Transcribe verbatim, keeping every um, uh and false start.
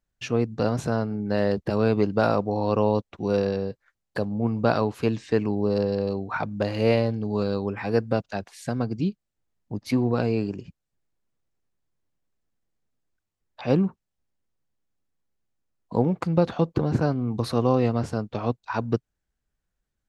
شوية بقى مثلا آه، توابل بقى بهارات وكمون بقى وفلفل و- وحبهان و- والحاجات بقى بتاعت السمك دي، وتسيبه بقى يغلي. حلو. وممكن بقى تحط مثلا بصلاية، مثلا تحط حبة.